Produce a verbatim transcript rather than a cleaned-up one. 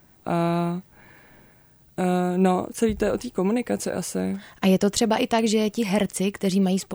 A Uh, no, celý to je o té komunikaci asi. A je to třeba i tak, že ti herci, kteří mají